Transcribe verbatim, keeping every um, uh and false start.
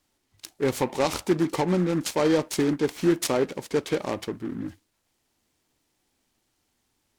Er verbrachte die kommenden zwei Jahrzehnte viel Zeit auf der Theaterbühne.